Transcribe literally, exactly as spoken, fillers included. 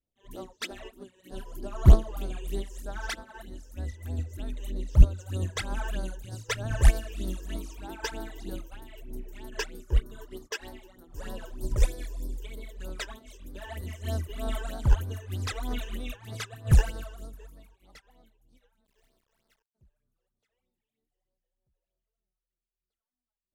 Don't play with us, don't know when I get side of this flesh, man. Taking these drugs to hide us, just better get me slide. You're right, gotta be sick of this bad when I'm better. Get in the range, you better step further. I could be strong, you can stand up.